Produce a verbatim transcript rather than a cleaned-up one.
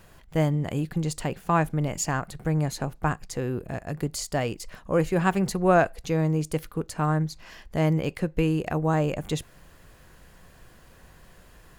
then you can just take five minutes out to bring yourself back to a, a good state. Or if you're having to work during these difficult times, then it could be a way of just